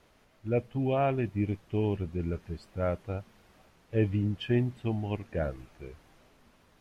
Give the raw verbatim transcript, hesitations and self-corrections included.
L'attuale direttore della testata è Vincenzo Morgante.